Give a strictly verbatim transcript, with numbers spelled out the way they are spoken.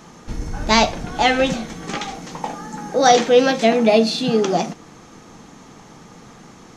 that every, like pretty much every day she like